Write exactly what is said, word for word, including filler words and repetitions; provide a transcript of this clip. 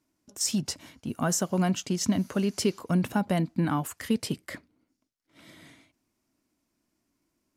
zieht. Die Äußerungen stießen in Politik und Verbänden auf Kritik.